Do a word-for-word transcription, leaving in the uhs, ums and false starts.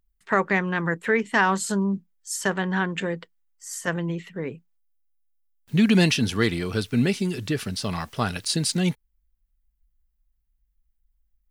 program number three thousand seven hundred seventy-three. New Dimensions Radio has been making a difference on our planet since nineteen